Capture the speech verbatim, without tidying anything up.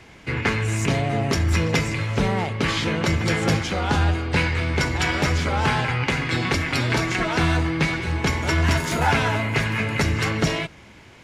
Satisfaction, 'cause I tried, and I tried, and I tried, and I tried.